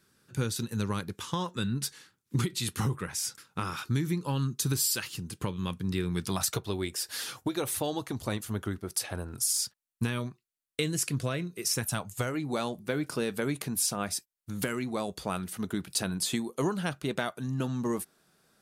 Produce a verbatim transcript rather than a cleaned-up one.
person in the right department, which is progress. Ah, moving on to the second problem I've been dealing with the last couple of weeks. We got a formal complaint from a group of tenants. Now, in this complaint, it's set out very well, very clear, very concise, very well planned from a group of tenants who are unhappy about a number of